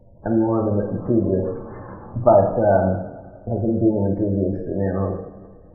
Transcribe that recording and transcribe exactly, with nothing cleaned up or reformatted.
I'm more of an enthusiast, but um, I've been being an enthusiast now